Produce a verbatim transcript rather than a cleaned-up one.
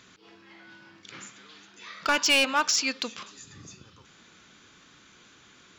катя и макс ютуб